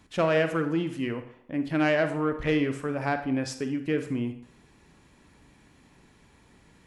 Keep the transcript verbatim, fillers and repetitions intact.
Shall I ever leave you, and can I ever repay you for the happiness that you give me?